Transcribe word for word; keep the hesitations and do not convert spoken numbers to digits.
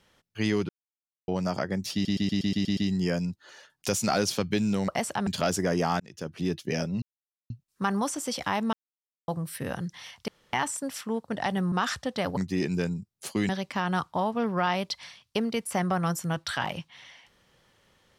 Rio de Janeiro, nach Argentinien. Das sind alles Verbindungen, die in den dreißiger Jahren etabliert werden. Man muss es sich einmal vor Augen führen. Den ersten Flug mit einem machte der die in den frühen Amerikaner Orville Wright im Dezember neunzehnhundertdrei.